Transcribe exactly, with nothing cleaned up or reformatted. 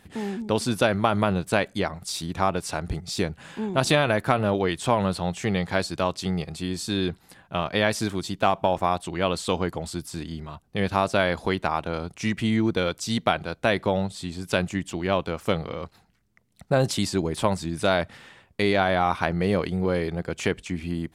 嗯，都是在慢慢的在养其他的产品线。嗯、那现在来看呢，伟创呢，从去年开始到今年，其实是呃 A I 伺服器大爆发主要的受惠公司之一嘛，因为它在辉达的 G P U 的基板的代工，其实占据主要的份额。但是其实伟创其实在 A I 啊，还没有因为那个 ChatGPT